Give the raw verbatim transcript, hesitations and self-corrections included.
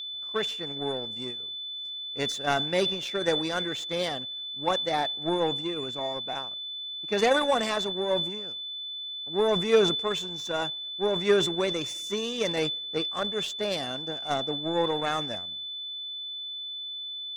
Christian worldview. It's uh, making sure that we understand what that worldview is all about. Because everyone has a worldview. A worldview is a person's uh, worldview is a way they see and they, they understand uh, the world around them.